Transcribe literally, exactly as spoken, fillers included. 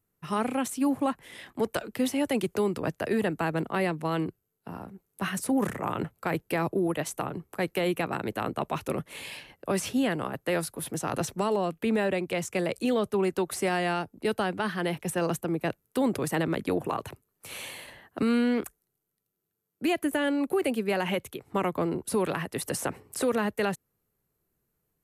harrasjuhla, mutta kyllä se jotenkin tuntuu, että yhden päivän ajan vaan äh, vähän surraan kaikkea uudestaan, kaikkea ikävää, mitä on tapahtunut. Olisi hienoa, että joskus me saataisiin valoa pimeyden keskelle, ilotulituksia ja jotain vähän ehkä sellaista, mikä tuntuisi enemmän juhlalta. Mm. Vietetään kuitenkin vielä hetki Marokon suurlähetystössä. Suurlähettiläs